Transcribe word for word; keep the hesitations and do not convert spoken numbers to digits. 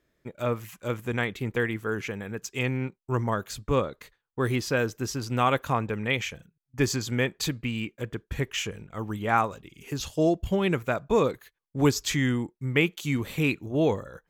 of of the nineteen thirty version, and it's in Remarque's book, where he says this is not a condemnation. This is meant to be a depiction, a reality. His whole point of that book was to make you hate war,